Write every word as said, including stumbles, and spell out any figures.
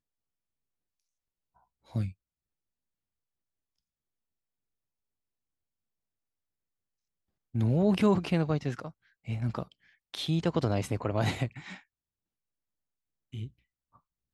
はい。農業系のバイトですか？え、なんか、聞いたことないですね、これまで。え、